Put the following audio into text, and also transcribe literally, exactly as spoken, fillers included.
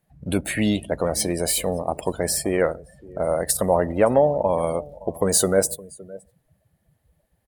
Depuis, la commercialisation a progressé euh, euh, extrêmement régulièrement. Euh, au premier semestre,